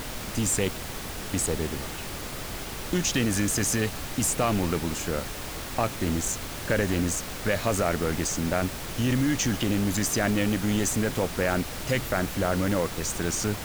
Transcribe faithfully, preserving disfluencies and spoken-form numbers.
değilsek bir sebebi var. Üç denizin sesi İstanbul'da buluşuyor. Akdeniz, Karadeniz ve Hazar bölgesinden yirmi üç ülkenin müzisyenlerini bünyesinde toplayan Tekfen Filarmoni Orkestrası